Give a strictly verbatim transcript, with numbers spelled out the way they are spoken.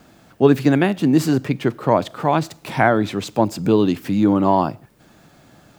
Well, if you can imagine, this is a picture of Christ. Christ carries responsibility for you and I.